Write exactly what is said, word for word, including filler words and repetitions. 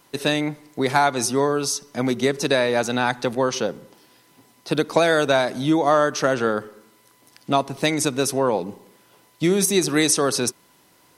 Everything we have is yours, and we give today as an act of worship, to declare that you are our treasure, not the things of this world. Use these resources